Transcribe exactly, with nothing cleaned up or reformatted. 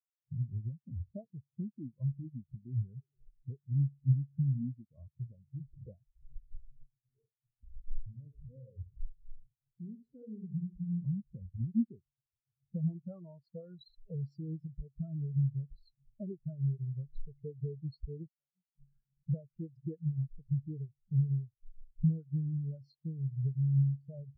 You're welcome. Patrick, thank you, all three of you, for being here. Let me turn the music off because I just got. Okay. We're starting with Hometown All-Stars music. The Hometown All-Stars are a series of bedtime reading books, anytime reading books for kids ages three to five, about kids getting off the computer, a little more green, less screen, getting outside,